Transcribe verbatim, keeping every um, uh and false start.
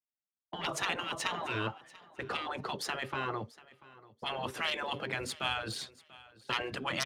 Or ten or ten there, the Carling Cup semi-final, when we were three nil up against Spurs, and we